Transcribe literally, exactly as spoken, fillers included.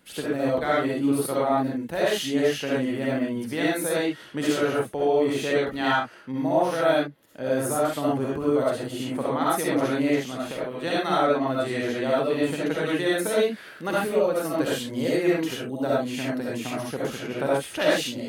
W tym neokawie ilustrowanym też jeszcze nie wiemy nic więcej. Myślę, że w połowie sierpnia może zaczną wypływać jakieś informacje, może nie jeszcze na światło dzienne, ale mam nadzieję, że ja dowiem się czegoś więcej. Na chwilę obecną też nie wiem, czy uda mi się tę książkę przeczytać wcześniej.